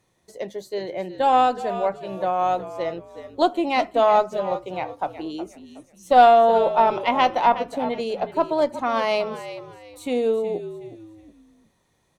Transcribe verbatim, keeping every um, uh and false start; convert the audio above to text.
interested in dogs and working dogs and looking at dogs and looking at puppies. So um, I had the opportunity a couple of times to